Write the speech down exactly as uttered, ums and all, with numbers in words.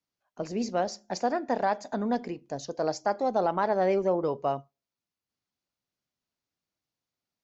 Els bisbes estan enterrats en una cripta sota l'estàtua de la Mare de Déu d'Europa.